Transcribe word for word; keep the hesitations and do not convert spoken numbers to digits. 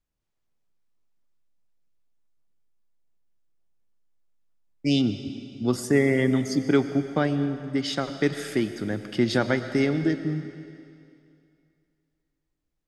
Sim, você não se preocupa em deixar perfeito, né? Porque já vai ter um, de- um